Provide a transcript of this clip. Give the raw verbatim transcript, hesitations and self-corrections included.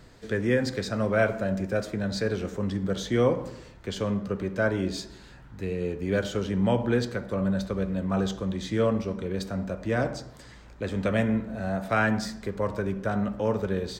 Expedients que s'han obert a entitats financeres o fons d'inversió que són propietaris de diversos immobles que actualment es troben en males condicions o que bé estan tapiats. L'Ajuntament eh, fa anys que porta dictant ordres